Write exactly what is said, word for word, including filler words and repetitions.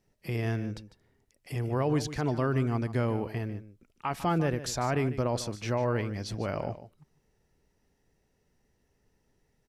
and and we're always kind of learning on the go, and I find that exciting but also jarring as well.